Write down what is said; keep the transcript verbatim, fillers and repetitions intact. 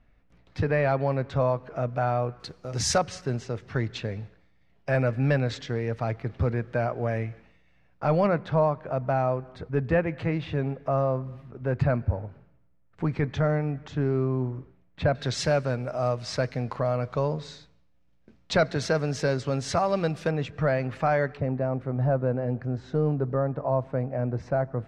Today I want to talk about the substance of preaching and of ministry, if I could put it that way. I want to talk about the dedication of the temple. If we could turn to chapter seven of Second Chronicles. Chapter seven says, when Solomon finished praying, fire came down from heaven and consumed the burnt offering and the sacrifice.